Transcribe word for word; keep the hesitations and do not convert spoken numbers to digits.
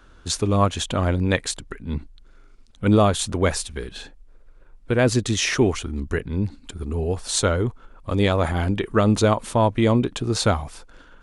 is the largest island next to Britain and lies to the west of it. But as it is shorter than Britain to the north, so, on the other hand, it runs out far beyond it to the south,